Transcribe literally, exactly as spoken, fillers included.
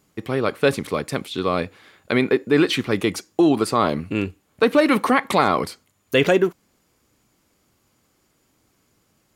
They play like thirteenth of July, tenth of July. I mean, they, they literally play gigs all the time. Mm. They played with Crack Cloud. They played with...